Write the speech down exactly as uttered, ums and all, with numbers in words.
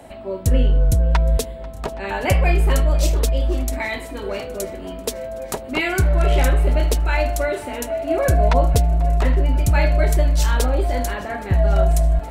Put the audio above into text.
gold ring. Uh, like for example, itong eighteen carats na white gold ring. Meron po siyang seventy-five percent pure gold and twenty-five percent alloys and other metals.